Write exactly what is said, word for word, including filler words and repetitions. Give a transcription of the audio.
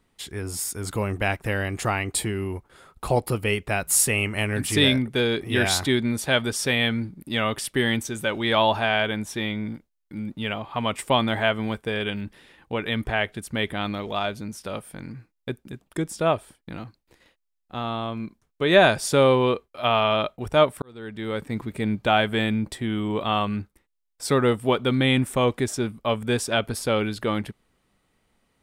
is is going back there and trying to cultivate that same energy. And seeing that, the your yeah. students have the same, you know, experiences that we all had, and seeing, you know, how much fun they're having with it and what impact it's making on their lives and stuff. And it, it good stuff, you know. Um, but yeah, so uh, without further ado, I think we can dive into um, sort of what the main focus of, of this episode is going to